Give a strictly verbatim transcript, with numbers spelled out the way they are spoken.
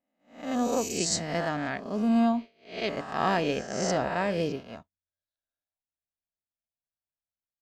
için bedenler alınıyor. Elbette aileye de özel veriliyor.